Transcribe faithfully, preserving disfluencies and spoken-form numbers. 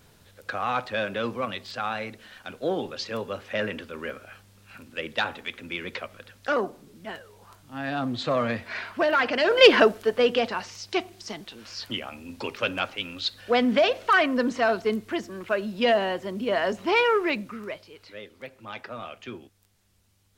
The car turned over on its side, and all the silver fell into the river. They doubt if it can be recovered. Oh, no. I am sorry. Well, I can only hope that they get a stiff sentence. Young good-for-nothings. When they find themselves in prison for years and years, they'll regret it. They wrecked my car, too.